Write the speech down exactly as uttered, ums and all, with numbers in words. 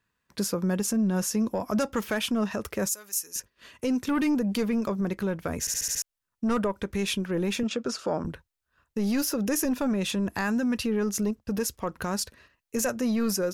practice of medicine, nursing, or other professional healthcare services, including the giving of medical advice. No doctor-patient relationship is formed. The use of this information and the materials linked to this podcast is at the user's